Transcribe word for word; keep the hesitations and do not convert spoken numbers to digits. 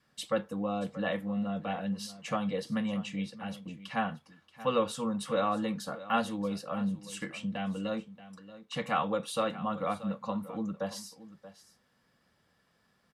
spread the word, let everyone know about it, and just try and get as many entries as we can. Follow us all on Twitter. Our links are, as always, are in the description down below. Check out our website, margaret iphone dot com, for all the best